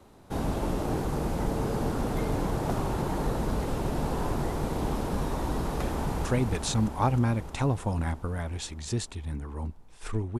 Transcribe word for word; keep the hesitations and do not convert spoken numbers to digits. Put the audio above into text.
Prayed that some automatic telephone apparatus existed in the room through